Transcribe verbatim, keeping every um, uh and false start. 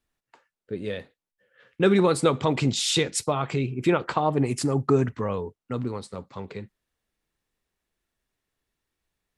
But yeah, nobody wants no pumpkin shit, Sparky. If you're not carving it, it's no good, bro. Nobody wants no pumpkin.